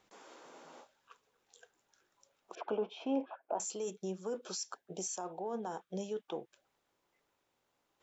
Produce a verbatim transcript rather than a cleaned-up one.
включи последний выпуск бесогона на ютуб